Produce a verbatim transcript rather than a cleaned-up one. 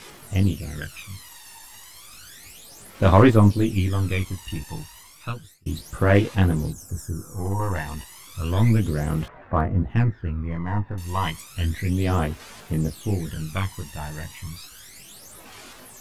any direction. The horizontally elongated pupil helps these prey animals to see all around, along the ground, by enhancing the amount of light entering the eye in the forward and backward directions.